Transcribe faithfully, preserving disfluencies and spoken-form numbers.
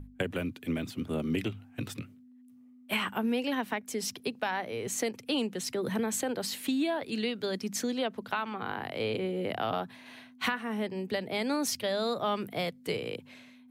heriblandt en mand, som hedder Mikkel Hansen. Ja, og Mikkel har faktisk ikke bare øh, sendt én besked. Han har sendt os fire i løbet af de tidligere programmer, øh, og her har han blandt andet skrevet om, at... Øh,